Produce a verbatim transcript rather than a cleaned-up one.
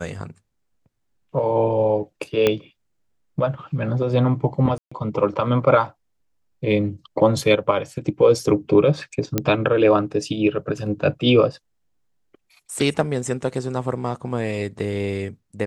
dejando. Ok. Bueno, al menos hacen un poco más de control también para eh, conservar este tipo de estructuras que son tan relevantes y representativas. Sí, también siento que es una forma como de, de, de